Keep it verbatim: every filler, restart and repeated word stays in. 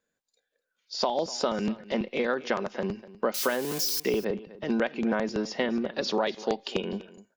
Saul's son and heir Jonathan befriends David and recognizes him as rightful king.